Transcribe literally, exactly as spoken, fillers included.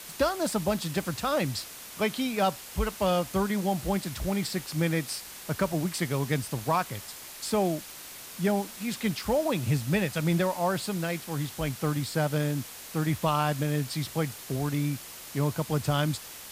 done this a bunch of different times. Like he uh, put up uh, thirty-one points in twenty-six minutes a couple weeks ago against the Rockets. So, you know, he's controlling his minutes. I mean, there are some nights where he's playing thirty-seven, thirty-five minutes. He's played forty, you know, a couple of times.